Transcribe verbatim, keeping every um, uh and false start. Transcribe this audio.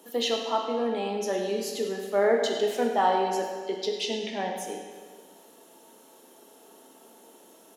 Official popular names are used to refer to different values of Egyptian currency.